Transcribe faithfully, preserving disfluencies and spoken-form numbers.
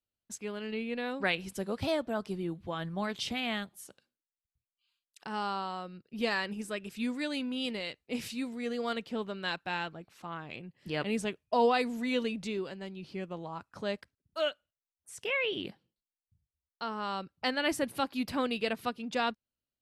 masculinity, you know? Right. He's like, okay, but I'll give you one more chance. Um, yeah, and he's like, if you really mean it, if you really want to kill them that bad, like, fine. Yep. And he's like, oh, I really do. And then you hear the lock click. Ugh. Scary. Um, and then I said, fuck you, Tony, get a fucking job.